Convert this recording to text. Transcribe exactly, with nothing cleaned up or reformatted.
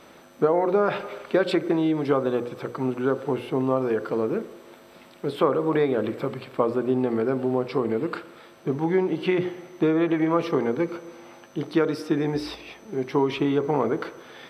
Ve orada gerçekten iyi mücadele etti. Takımımız güzel pozisyonlar da yakaladı. Ve sonra buraya geldik. Tabii ki fazla dinlemeden bu maçı oynadık. Ve bugün iki devreli bir maç oynadık. İlk yarı istediğimiz çoğu şeyi yapamadık.